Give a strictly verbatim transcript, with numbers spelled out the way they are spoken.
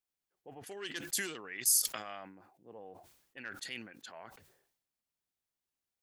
Well, before we get to the race, um, little entertainment talk.